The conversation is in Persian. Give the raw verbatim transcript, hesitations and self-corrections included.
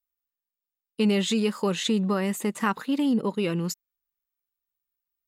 انرژی خورشید باعث تبخیر این اقیانوس